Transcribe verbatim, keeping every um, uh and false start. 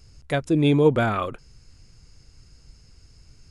Captain Nemo bowed.